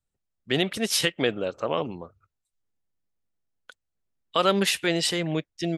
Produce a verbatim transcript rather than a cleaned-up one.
Benimkini çekmediler, tamam mı? Aramış beni şey Muhittin